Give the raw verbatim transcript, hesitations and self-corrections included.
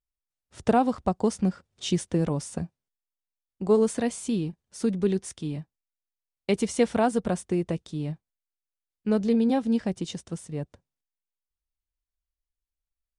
В травах покосных чистые росы. Голос России, судьбы людские. Эти все фразы простые такие. Но для меня в них отечество свет.